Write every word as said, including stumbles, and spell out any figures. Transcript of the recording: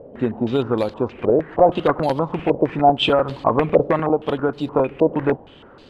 conștientizeze la acest proiect. Practic, acum avem suportul financiar, avem persoanele pregătite, totul de